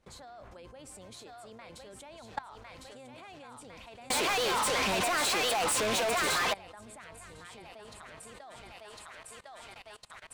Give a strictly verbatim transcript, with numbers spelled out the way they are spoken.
车违规行驶机慢车专用道，眼看远景开单，眼看远景开驾驶在签收罚单当下，情绪非常激动，非常激动。